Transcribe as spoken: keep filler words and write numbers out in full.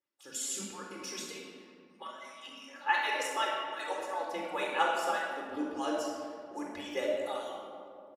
They're super interesting. My, I guess my, my overall takeaway outside of the blue bloods would be that um,